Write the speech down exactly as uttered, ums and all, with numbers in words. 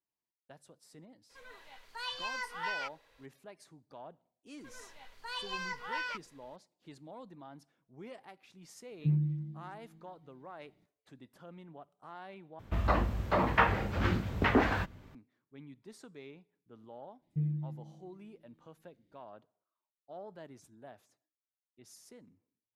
That's what sin is. God's law reflects who God is. So when we break His laws, His moral demands, we're actually saying, I've got the right to determine what I want. When you disobey the law of a holy and perfect God, all that is left is sin.